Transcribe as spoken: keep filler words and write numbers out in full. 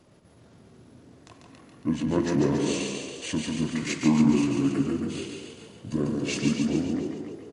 is much less sensitive to spurious awakenings than sleep mode.